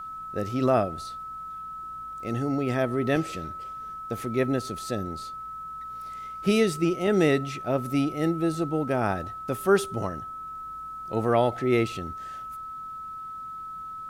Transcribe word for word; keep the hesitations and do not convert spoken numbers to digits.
that he loves, in whom we have redemption, the forgiveness of sins. He is the image of the invisible God, the firstborn over all creation.